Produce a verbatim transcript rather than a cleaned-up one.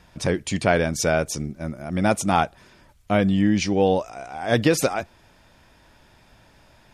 t- two tight end sets. And, and I mean, that's not unusual. I guess that I,